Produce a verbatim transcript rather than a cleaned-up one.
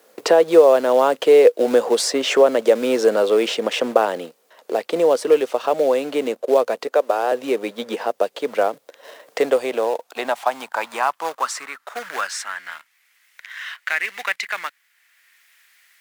Uhitaji wa wanawake umehusishwa na jamii zinazoishi mashambani, lakini wasilolifahamu wengi ni kuwa katika baadhi ya vijiji hapa Kibra, tendo hilo linafanyika japo kwa siri kubwa sana. Karibu katika